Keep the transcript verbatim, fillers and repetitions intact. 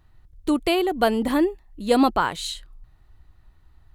तुटेल बंधन यमपाश।